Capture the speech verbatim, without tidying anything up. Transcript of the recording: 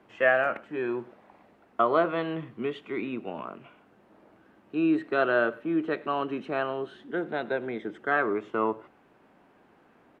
Shout out to eleven Mister Ewan. He's got a few technology channels. He doesn't have that many subscribers, so